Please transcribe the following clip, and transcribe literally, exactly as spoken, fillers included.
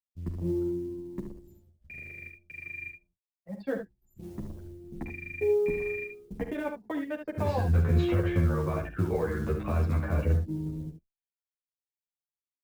Answer. Pick it up before you miss the call. This is the construction robot who ordered the plasma cutter.